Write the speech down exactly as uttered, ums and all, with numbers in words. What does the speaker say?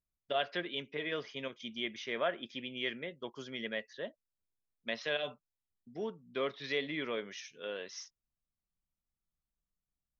Darter Imperial Hinoki diye bir şey var. iki bin yirmi dokuz milimetre. Mesela bu dört yüz elli euroymuş. Ee,